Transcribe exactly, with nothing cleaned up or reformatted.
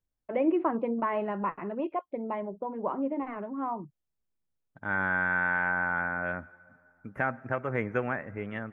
Đến cái phần trình bày là bạn đã biết cách trình bày một tô mì Quảng như thế nào đúng không? À, theo theo tôi hình dung ấy thì như